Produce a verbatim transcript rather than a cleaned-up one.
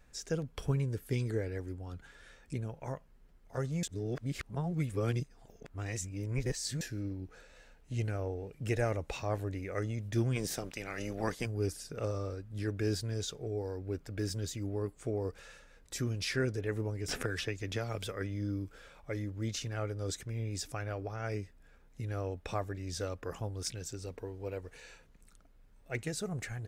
Instead of pointing the finger at everyone, you know, are are you to, you know, get out of poverty? Are you doing something? Are you working with uh, your business or with the business you work for to ensure that everyone gets a fair shake of jobs? Are you are you reaching out in those communities to find out why, you know, poverty's up or homelessness is up or whatever? I guess what I'm trying